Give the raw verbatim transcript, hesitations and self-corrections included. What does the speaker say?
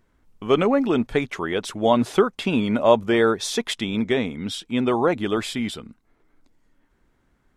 The New England Patriots won thirteen of their sixteen games in the regular season.